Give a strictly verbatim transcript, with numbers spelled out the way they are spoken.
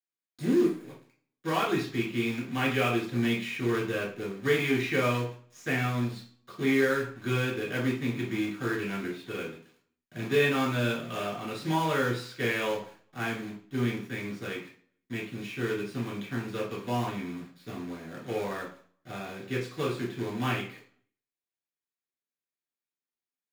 Broadly speaking, my job is to make sure that the radio show sounds clear, good, that everything could be heard and understood. And then on the uh, on a smaller scale, I'm doing things like making sure that someone turns up a volume somewhere or uh, gets closer to a mic.